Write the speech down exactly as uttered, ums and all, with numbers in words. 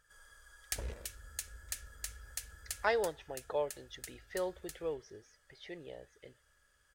I want my garden to be filled with roses, petunias, and